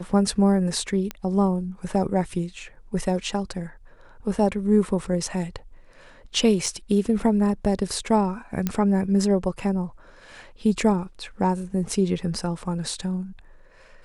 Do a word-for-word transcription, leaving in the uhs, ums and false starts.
once more in the street, alone, without refuge, without shelter, without a roof over his head. Chased even from that bed of straw and from that miserable kennel, he dropped rather than seated himself on a stone.